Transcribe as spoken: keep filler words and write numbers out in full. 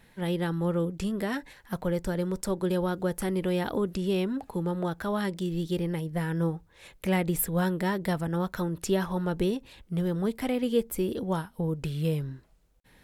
Raila Amolo Odinga akoretwo arĩ mũtongoria wa ngwatanĩro ya O D M kuma mwaka wa ngiri igĩrĩ na ithano. Gladys Wanga, gavana wa kaunti ya Homa Bay, niwe mũikarĩri gĩtĩ wa O D M.